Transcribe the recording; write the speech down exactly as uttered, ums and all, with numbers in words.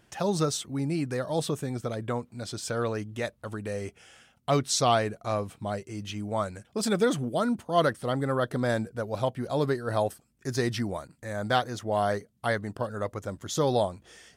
tells us we need, they are also things that I don't necessarily get every day outside of my A G one. Listen, if there's one product that I'm going to recommend that will help you elevate your health, it's A G one. And that is why I have been partnered up with them for so long.